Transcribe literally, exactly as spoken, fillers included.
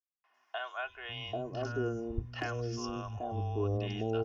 I'm agreeing. I'm agreeing. Thanks for more. This